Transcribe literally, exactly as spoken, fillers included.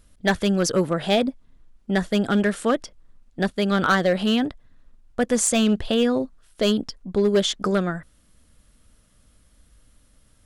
Nothing was overhead, nothing underfoot, nothing on either hand, but the same pale, faint, bluish glimmer.